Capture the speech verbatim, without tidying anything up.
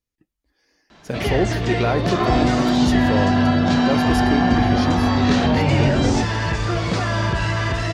Sein Volk begleitet ihn auf diese Fahrt, und auch das königliche Schiff wieder.